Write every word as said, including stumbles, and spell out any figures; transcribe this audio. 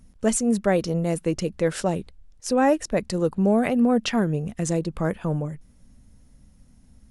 Blessings brighten as they take their flight, so I expect to look more and more charming as I depart homeward.